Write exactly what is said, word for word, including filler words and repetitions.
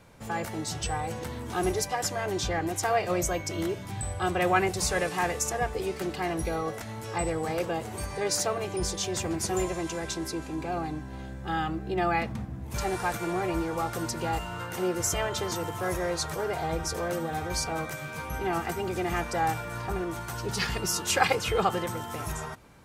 Five things to try, um, and just pass them around and share them. That's how I always like to eat, um, but I wanted to sort of have it set up that you can kind of go either way, but there's so many things to choose from and so many different directions you can go, and um, you know, at ten o'clock in the morning you're welcome to get any of the sandwiches or the burgers or the eggs or the whatever, so you know, I think you're going to have to come in a few times to try through all the different things.